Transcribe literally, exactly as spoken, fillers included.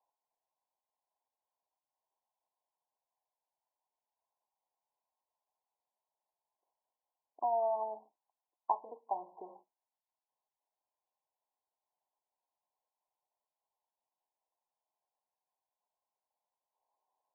É, a substância.